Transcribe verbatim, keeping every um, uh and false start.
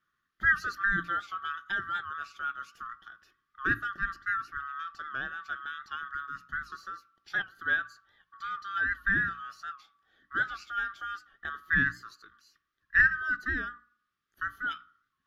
This is Major Summon of Administrator's Toolkit. Methods clues when you need to manage and maintain Windows processes, check threads, D D A file usage, register entries, and file systems. Anyone here for free.